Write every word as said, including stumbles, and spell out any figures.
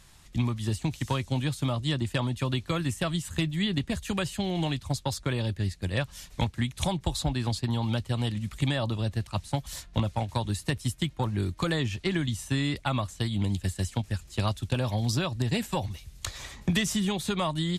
Une mobilisation qui pourrait conduire ce mardi à des fermetures d'écoles, des services réduits et des perturbations dans les transports scolaires et périscolaires. Dans le public, trente pour cent des enseignants de maternelle et du primaire devraient être absents. On n'a pas encore de statistiques pour le collège et le lycée. À Marseille, une manifestation partira tout à l'heure à onze heures des Réformés. Décision ce mardi.